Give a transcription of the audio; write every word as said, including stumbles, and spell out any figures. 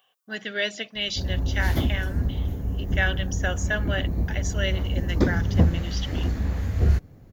With the resignation of Chatham, he found himself somewhat isolated in the Grafton ministry.